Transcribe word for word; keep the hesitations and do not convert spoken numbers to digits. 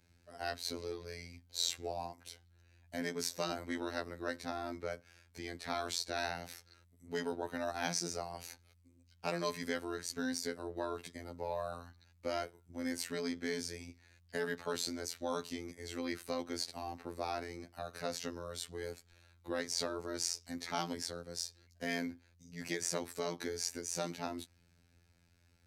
absolutely swamped. And it was fun. We were having a great time, but the entire staff, we were working our asses off. I don't know if you've ever experienced it or worked in a bar, but when it's really busy, every person that's working is really focused on providing our customers with great service and timely service. And you get so focused that sometimes